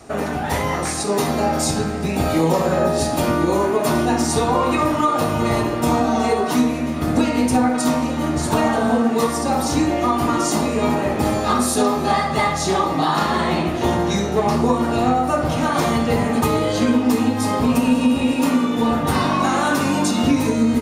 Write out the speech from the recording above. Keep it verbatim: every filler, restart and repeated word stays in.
My soul that to be yours. You're all that's all you're wrong. And oh, little cutie, when you talk to me, it's when the whole world stops. You are my sweetheart. I'm so glad that you're mine. You are one of a kind, and you mean to me what I